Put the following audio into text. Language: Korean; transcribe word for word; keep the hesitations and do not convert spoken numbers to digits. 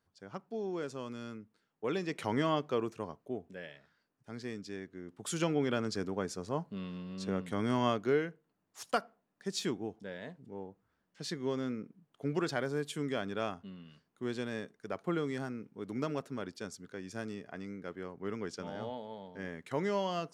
제가 학부에서는 원래 이제 경영학과로 들어갔고 네. 당시에 이제 그 복수 전공이라는 제도가 있어서 음. 제가 경영학을 후딱 해치우고 네. 뭐 사실 그거는 공부를 잘해서 해치운 게 아니라 음. 그 예전에 그 나폴레옹이 한 뭐 농담 같은 말 있지 않습니까? 이산이 아닌가벼 뭐 이런 거 있잖아요. 네, 경영학